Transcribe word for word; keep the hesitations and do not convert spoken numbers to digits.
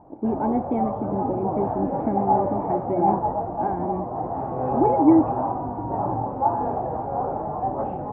We understand that she's been going through some turmoil with her husband. Um, what is your